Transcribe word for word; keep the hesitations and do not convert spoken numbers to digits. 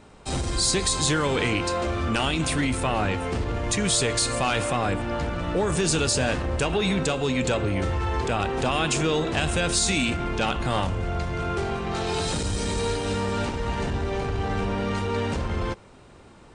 six zero eight, nine three five, two six five five or visit us at w w w dot dodgeville f f c dot com.